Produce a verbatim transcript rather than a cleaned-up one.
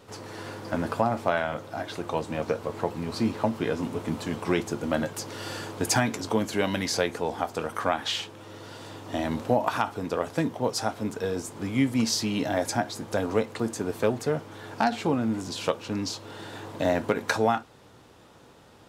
And the clarifier actually caused me a bit of a problem. You'll see Humphrey isn't looking too great at the minute. The tank is going through a mini cycle after a crash. Um, what happened, or I think what's happened, is the U V C, I attached it directly to the filter, as shown in the instructions, uh, but it collapsed.